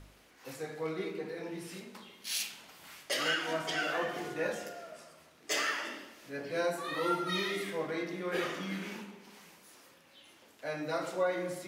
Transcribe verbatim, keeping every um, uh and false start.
As a colleague at M D C, I was in the outreach desk. The desk wrote news for radio and T V, and that's why you see